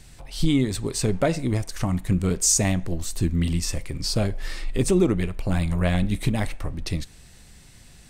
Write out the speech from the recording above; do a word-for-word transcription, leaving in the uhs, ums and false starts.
here is what, so basically we have to try and convert samples to milliseconds. So it's a little bit of playing around. You can actually probably